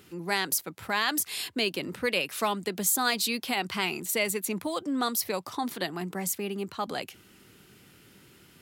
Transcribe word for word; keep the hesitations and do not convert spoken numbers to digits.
ramps for prams. Megan Priddick from the Beside You campaign says it's important mums feel confident when breastfeeding in public.